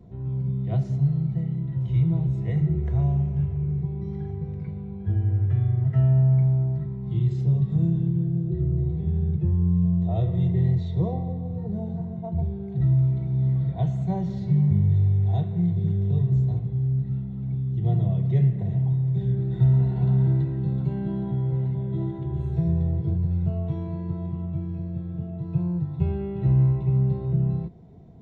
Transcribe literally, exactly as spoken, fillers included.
休んできませんか。急ぐ旅でしょうな、優しい旅人さん。今のは玄太よ。